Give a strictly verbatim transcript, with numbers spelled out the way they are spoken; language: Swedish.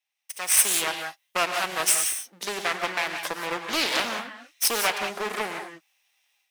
ska se vem hennes blivande män kommer att bli. Så att hon går runt